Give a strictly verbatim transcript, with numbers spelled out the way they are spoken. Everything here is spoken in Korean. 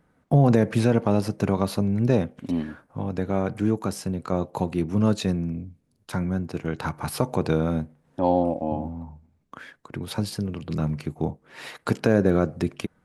어, 내가 비자를 받아서 들어갔었는데, 음, 어, 내가 뉴욕 갔으니까 거기 무너진 장면들을 다 봤었거든. 어, 어, 어, 그리고 사진으로도 남기고. 그때 내가 느낀